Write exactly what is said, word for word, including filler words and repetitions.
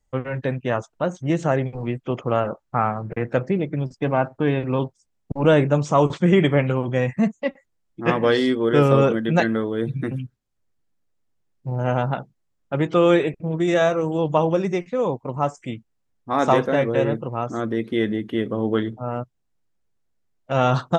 Ten के आसपास ये सारी मूवीज तो थोड़ा हाँ बेहतर थी, लेकिन उसके बाद तो ये लोग पूरा एकदम साउथ पे ही डिपेंड हो गए हैं। हाँ भाई, पूरे साउथ तो में न, डिपेंड हो गए। हाँ, अभी तो एक मूवी यार वो बाहुबली देखे हो प्रभास की? हाँ साउथ देखा का है एक्टर भाई। है प्रभास। हाँ देखिए देखिए बाहुबली। हाँ,